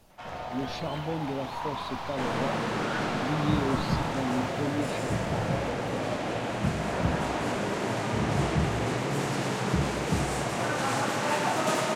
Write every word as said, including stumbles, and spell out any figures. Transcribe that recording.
Le charbon de la fosse Talleyrand brillait aussi dans le premier chapitre.